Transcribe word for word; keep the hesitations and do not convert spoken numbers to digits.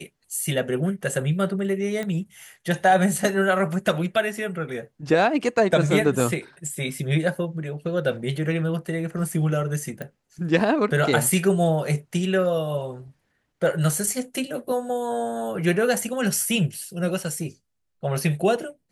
Si la pregunta esa misma tú me la dirías a mí, yo estaba pensando en una respuesta muy parecida en realidad. ¿Ya? ¿Y qué estáis pensando También, tú? sí, sí, si mi vida fue un videojuego, también yo creo que me gustaría que fuera un simulador de cita. ¿Ya? ¿Por Pero qué? así como estilo. Pero no sé si estilo como. Yo creo que así como los Sims, una cosa así. Como los Sims cuatro.